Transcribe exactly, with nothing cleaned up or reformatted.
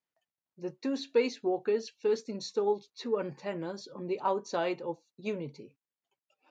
The two spacewalkers first installed two antennas on the outside of "Unity".